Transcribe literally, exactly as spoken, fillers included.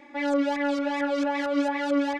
Wow, wow, wow, wow, wow, wow.